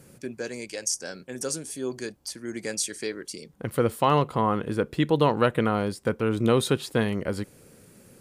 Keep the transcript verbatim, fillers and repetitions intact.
been betting against them, and it doesn't feel good to root against your favorite team. And for the final con is that people don't recognize that there's no such thing as a